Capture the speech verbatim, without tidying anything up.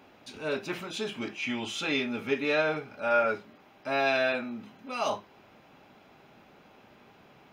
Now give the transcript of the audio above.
uh, differences, which you'll see in the video, uh, and well,